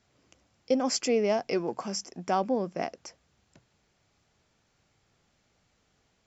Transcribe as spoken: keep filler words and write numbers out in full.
in Australia it would cost double that